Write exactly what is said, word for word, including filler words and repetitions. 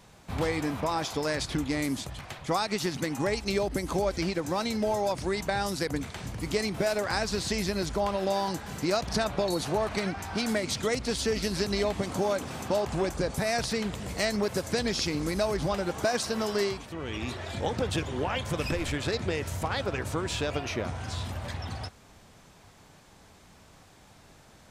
Wade and Bosch the last two games. Dragic has been great in the open court. The Heat are running more off rebounds. They've been getting better as the season has gone along. The up-tempo is working. He makes great decisions in the open court, both with the passing and with the finishing. We know he's one of the best in the league. Three opens it wide for the Pacers. They've made five of their first seven shots.